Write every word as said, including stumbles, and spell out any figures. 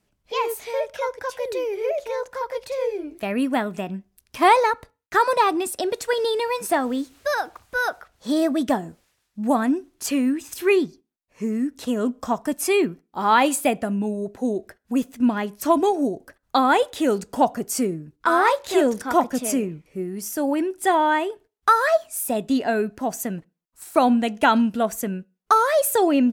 Yes, who killed Cockatoo? Who killed Cockatoo? Very well then. Curl up. Come on, Agnes, in between Nina and Zoe. Book, book. Here we go. One, two, three. Who killed Cockatoo? I said the Morepork with my tomahawk. I killed Cockatoo. I, I killed, killed Cockatoo. Cockatoo. Who saw him die? I, said the Opossum from the gum blossom. I saw him